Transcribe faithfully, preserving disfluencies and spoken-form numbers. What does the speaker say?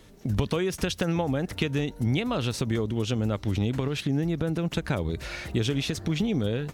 Bo to jest też ten moment, kiedy nie ma, że sobie odłożymy na później, bo rośliny nie będą czekały. Jeżeli się spóźnimy,